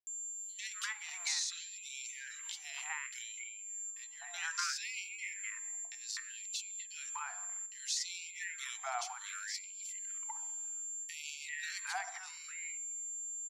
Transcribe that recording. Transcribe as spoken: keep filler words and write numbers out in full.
Making it candy. And you're not saying it as much, but you're seeing it about what you're aiming for. And that could lead